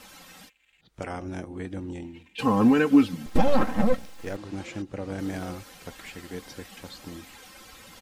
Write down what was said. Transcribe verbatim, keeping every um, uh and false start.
Správné uvědomění. Time when it was born. Jak v našem pravém já, tak všech věcech časných.